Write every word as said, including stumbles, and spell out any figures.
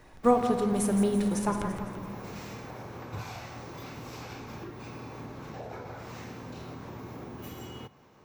Brought little miss a meat for supper.